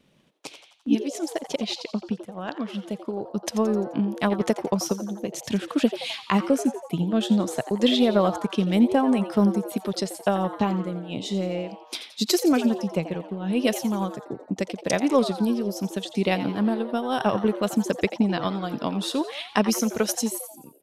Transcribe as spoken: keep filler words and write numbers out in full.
Ja by som sa ťa ešte opýtala, možno takú tvoju, hm, alebo takú osobnú vec trošku, že ako si ty možno sa udržiavala v takej mentálnej kondícii počas, a, pandémie, že že čo si možno ty tak robila, hej? Ja som mala takú také pravidlo, že v nedeľu som sa vždy ráno namaľovala a obliekla som sa pekne na online omšu, aby som proste s